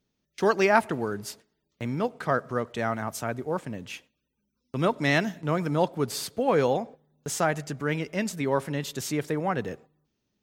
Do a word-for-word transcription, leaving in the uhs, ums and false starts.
Shortly afterwards, a milk cart broke down outside the orphanage. The milkman, knowing the milk would spoil, decided to bring it into the orphanage to see if they wanted it.